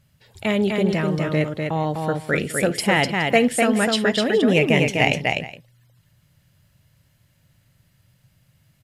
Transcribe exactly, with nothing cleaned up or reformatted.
And you, and can, you download can download it all for free. For free. So, Ted, so Ted thanks, thanks so much, so much for joining, for joining me again, me again today. today.